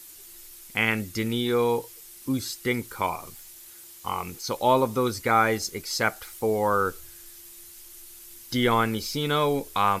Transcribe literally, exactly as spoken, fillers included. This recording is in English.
and Danil Ustinkov. Um, so all of those guys except for Dionysino um,